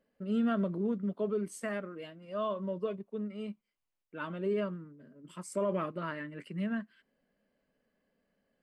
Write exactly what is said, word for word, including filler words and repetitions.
قيمة مجهود مقابل سعر، يعني اه الموضوع بيكون ايه، العملية م- محصلة بعضها يعني. لكن هنا